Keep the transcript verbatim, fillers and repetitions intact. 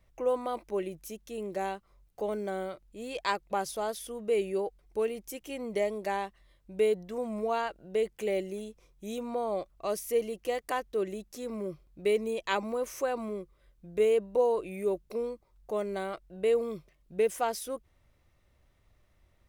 Kloma politiki nga kona i akpaso asu beyo politiki ndenga bedumwa bekleli yimo oselike katoliki mu beni amwefuemu bebo yokun kona bewu befasu